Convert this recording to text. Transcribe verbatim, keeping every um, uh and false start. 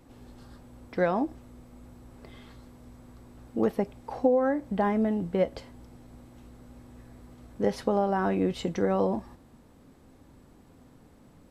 drill with a core diamond bit. This will allow you to drill